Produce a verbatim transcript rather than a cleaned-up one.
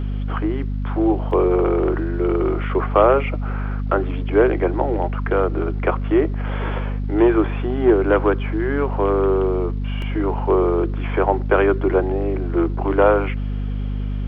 prix pour euh, le chauffage individuel également, ou en tout cas de, de quartier, mais aussi euh, la voiture, euh, sur euh, différentes périodes de l'année, le brûlage